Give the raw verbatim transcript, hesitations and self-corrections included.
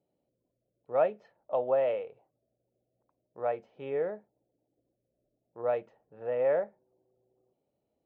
right away, right here, right there,